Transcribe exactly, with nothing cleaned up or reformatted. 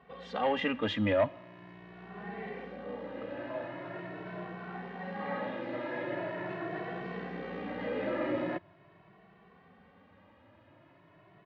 싸우실 것이며